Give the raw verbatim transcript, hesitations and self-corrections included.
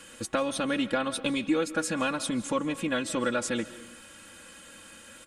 Estados americanos emitió esta semana su informe final sobre las elecciones.